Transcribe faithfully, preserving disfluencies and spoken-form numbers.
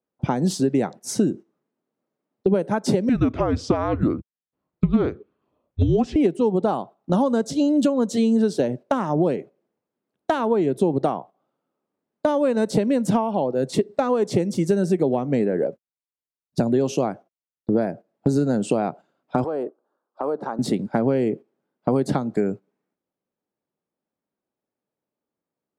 磐石两次，对不对？他前面的太杀人，对不对？摩西也做不到。然后呢，精英中的精英是谁？大卫，大卫也做不到。大卫呢，前面超好的，前大卫前期真的是一个完美的人，长得又帅，对不对？他真的很帅啊，还会还会弹琴，还会还会唱歌。